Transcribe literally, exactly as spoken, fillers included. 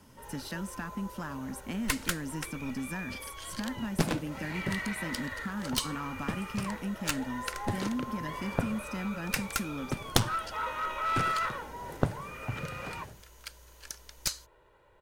To show-stopping flowers and irresistible desserts, start by saving thirty-three percent with Time on all body care and candles. Then get a fifteen stem bunch of tulips.